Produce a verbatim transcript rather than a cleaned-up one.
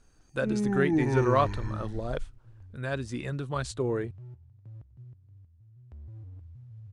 That is the great desideratum of life, and that is the end of my story.